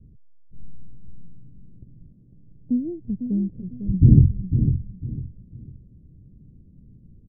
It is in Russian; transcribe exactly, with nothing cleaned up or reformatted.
Ужин закончился.